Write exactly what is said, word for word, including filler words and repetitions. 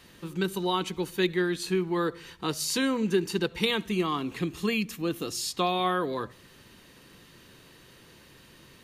of mythological figures who were assumed into the pantheon, complete with a star or